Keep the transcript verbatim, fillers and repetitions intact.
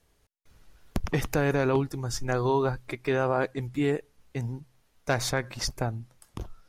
Esta era la última sinagoga que quedaba en pie en Tayikistán.